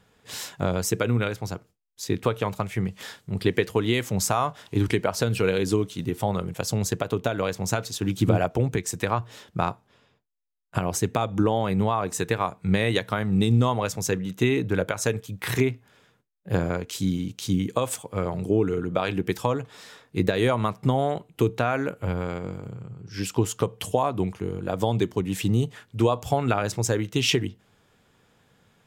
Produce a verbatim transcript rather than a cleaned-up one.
Euh, c'est pas nous les responsables. C'est toi qui es en train de fumer. Donc les pétroliers font ça, et toutes les personnes sur les réseaux qui défendent, de toute façon, c'est pas Total le responsable, c'est celui qui va à la pompe, et cetera. Bah, alors c'est pas blanc et noir, et cetera. Mais il y a quand même une énorme responsabilité de la personne qui crée, euh, qui, qui offre euh, en gros le, le baril de pétrole. Et d'ailleurs maintenant, Total, euh, jusqu'au scope trois, donc le, la vente des produits finis, doit prendre la responsabilité chez lui.